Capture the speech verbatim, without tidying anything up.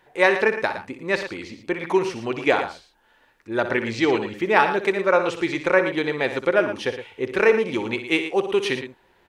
e altrettanti ne ha spesi per il consumo di gas. La previsione di fine anno è che ne verranno spesi tre milioni e mezzo per la luce e tre milioni e ottocento